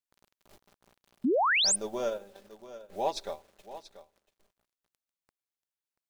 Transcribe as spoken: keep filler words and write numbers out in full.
And the Word, and the Word was God, was God.